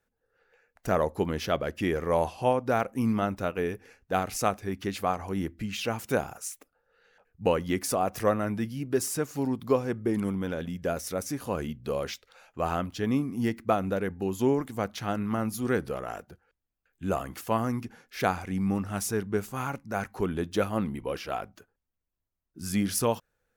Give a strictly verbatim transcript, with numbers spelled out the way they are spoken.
تراکم شبکه راه‌ها در این منطقه در سطح کشورهای پیشرفته است. با یک ساعت رانندگی به سه فرودگاه بین المللی دسترسی خواهید داشت و همچنین یک بندر بزرگ و چند منظوره دارد. لانگفانگ شهری منحصر به فرد در کل جهان می باشد. زیرساخت